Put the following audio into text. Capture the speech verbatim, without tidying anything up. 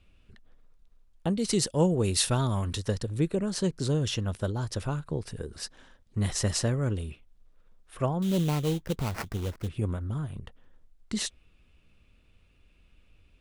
And it is always found that a vigorous exertion of the latter faculties necessarily, from the narrow capacity of the human mind,